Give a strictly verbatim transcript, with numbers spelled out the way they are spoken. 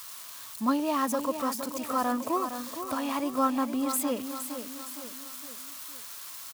मैले आजको प्रस्तुतिकरणको तयारी गर्न बिर्से।